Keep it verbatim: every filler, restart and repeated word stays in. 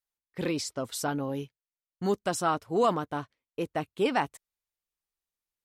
Kristoff sanoi, mutta saat huomata, että kevät